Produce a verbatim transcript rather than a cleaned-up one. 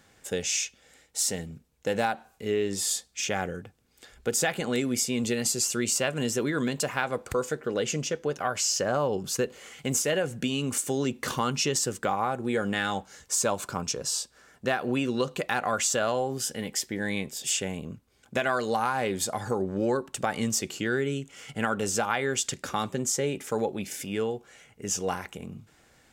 selfish sin, that that is shattered. But secondly, we see in Genesis three seven is that we were meant to have a perfect relationship with ourselves, that instead of being fully conscious of God, we are now self-conscious, that we look at ourselves and experience shame, that our lives are warped by insecurity and our desires to compensate for what we feel is lacking.